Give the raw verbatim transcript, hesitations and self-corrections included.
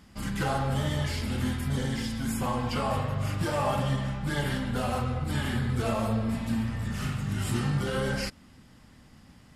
Tükenmişti, bitmişti sancak, yani derinden, derinden yüzümde.